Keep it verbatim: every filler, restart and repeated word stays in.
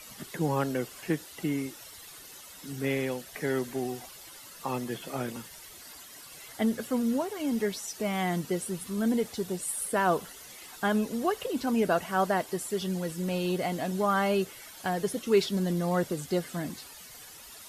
two hundred fifty male caribou on this island. And from what I understand, this is limited to the south. Um, what can you tell me about how that decision was made and, and why uh, the situation in the north is different?